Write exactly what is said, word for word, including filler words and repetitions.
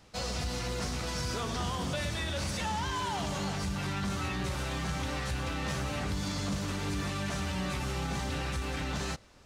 Come on, baby, let's go.